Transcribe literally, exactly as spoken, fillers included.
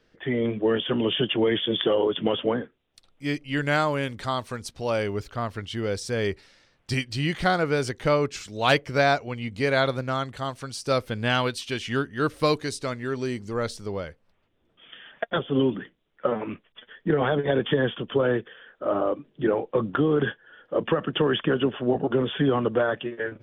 team, we're in similar situations, so it's must win. You're now in conference play with Conference U S A. Do, do you kind of, as a coach, like that when you get out of the non-conference stuff and now it's just you're you're focused on your league the rest of the way? Absolutely. Um, you know, having had a chance to play, um, you know, a good uh, preparatory schedule for what we're going to see on the back end,